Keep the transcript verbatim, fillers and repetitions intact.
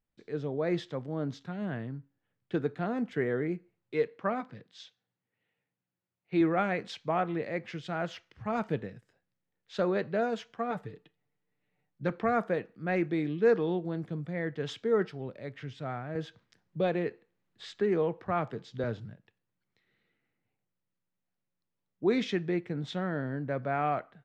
is a waste of one's time. To the contrary, it profits. He writes, bodily exercise profiteth. So it does profit. The profit may be little when compared to spiritual exercise, but it still profits, doesn't it? We should be concerned about